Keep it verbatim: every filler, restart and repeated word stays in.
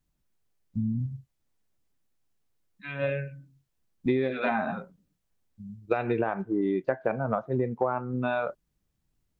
Ừ. Ờ, đi là gian đi làm thì chắc chắn là nó sẽ liên quan,